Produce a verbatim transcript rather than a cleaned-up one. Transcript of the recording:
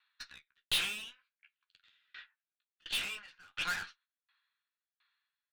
The chain, the chain is not plastic.